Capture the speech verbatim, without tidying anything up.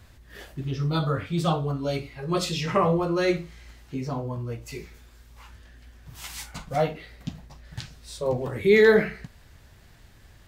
Because remember, he's on one leg. As much as you're on one leg, he's on one leg too. Right? So we're here.